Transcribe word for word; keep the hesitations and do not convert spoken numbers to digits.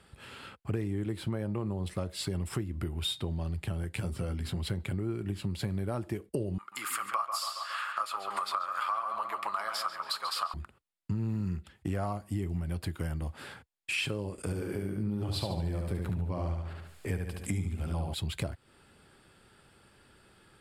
Och det är ju liksom ändå någon slags energiboost om man kan, kan säga liksom, och sen kan du liksom, sen är det alltid om if and buts. Alltså om man säger, här, om man går på näsan i Oskarshamn. Mm, ja, jo, men jag tycker ändå kör, eh, nu sa ni att det kommer att vara ett yngre lag som ska.